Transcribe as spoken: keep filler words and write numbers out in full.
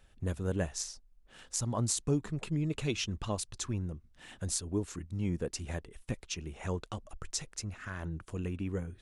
Nevertheless, some unspoken communication passed between them, and Sir Wilfrid knew that he had effectually held up a protecting hand for Lady Rose.